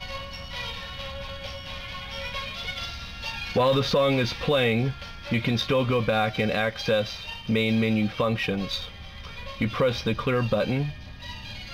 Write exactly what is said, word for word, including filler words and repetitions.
While the song is playing, you can still go back and access main menu functions. You press the clear button,